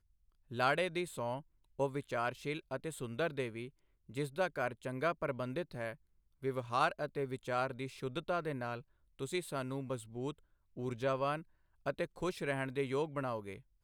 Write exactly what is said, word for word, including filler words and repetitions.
ਲਾੜੇ ਦੀ ਸਹੁੰ ਉਹ ਵਿਚਾਰਸ਼ੀਲ ਅਤੇ ਸੁੰਦਰ ਦੇਵੀ, ਜਿਸ ਦਾ ਘਰ ਚੰਗਾ ਪ੍ਰਬੰਧਿਤ ਹੈ, ਵਿਵਹਾਰ ਅਤੇ ਵਿਚਾਰ ਦੀ ਸ਼ੁੱਧਤਾ ਦੇ ਨਾਲ ਤੁਸੀਂ ਸਾਨੂੰ ਮਜ਼ਬੂਤ, ਊਰਜਾਵਾਨ ਅਤੇ ਖੁਸ਼ ਰਹਿਣ ਦੇ ਯੋਗ ਬਣਾਓਗੇ।